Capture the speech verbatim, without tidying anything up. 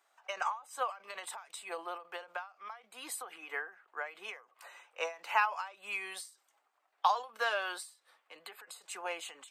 And also, I'm going to talk to you a little bit about my diesel heater right here and how I use all of those in different situations.